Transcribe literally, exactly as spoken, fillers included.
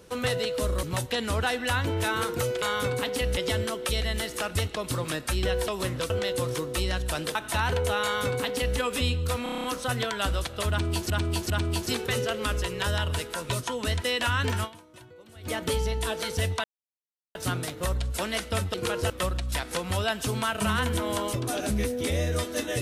Me dijo Romo que Nora y Blanca ayer que ya no quieren estar bien comprometidas, todo el dos mejor sus vidas cuando la carta. Ayer yo vi cómo salió la doctora y, tra, y, tra, y sin pensar más en nada recogió su veterano. Como ellas dicen, así se pasa mejor, con el tonto y pasador se acomodan su marrano. ¿Para qué quiero tener